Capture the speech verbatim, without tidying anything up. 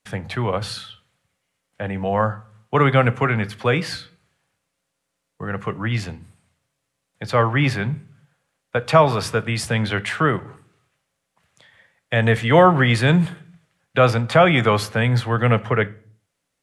nothing to us anymore. What are we going to put in its place? We're going to put reason. It's our reason that tells us that these things are true. And if your reason doesn't tell you those things, we're going to put a